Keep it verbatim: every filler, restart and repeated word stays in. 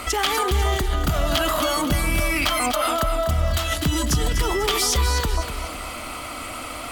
我的皇帝，你们这个无上。